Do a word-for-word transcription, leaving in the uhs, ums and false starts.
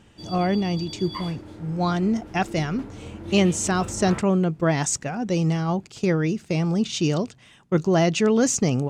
are ninety-two point one F M in South Central Nebraska. They now carry Family Shield. We're glad you're listening.